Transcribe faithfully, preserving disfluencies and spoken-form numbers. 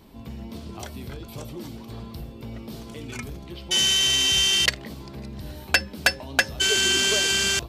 Hat die Welt verflucht, in den Wind gesprungen.